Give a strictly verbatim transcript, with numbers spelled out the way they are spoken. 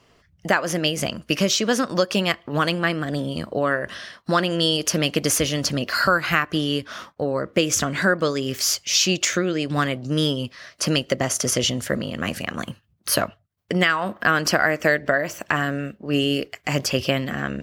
that was amazing because she wasn't looking at wanting my money or wanting me to make a decision to make her happy or based on her beliefs. She truly wanted me to make the best decision for me and my family. So now on to our third birth. Um, we had taken um,